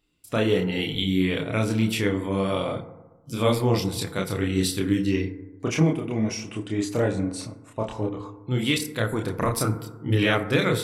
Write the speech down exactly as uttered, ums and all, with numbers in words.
состояние и различия в возможностях, которые есть у людей. Почему ты думаешь, что тут есть разница в подходах? Ну, есть какой-то процент миллиардеров